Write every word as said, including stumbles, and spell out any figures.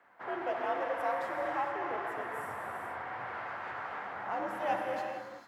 But now that it's actually happened, it's, it's honestly, I feel